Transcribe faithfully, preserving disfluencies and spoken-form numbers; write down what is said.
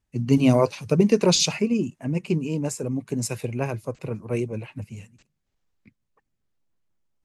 الدنيا واضحة. طب انت ترشحي لي اماكن ايه مثلا ممكن اسافر لها الفترة القريبة اللي احنا فيها دي؟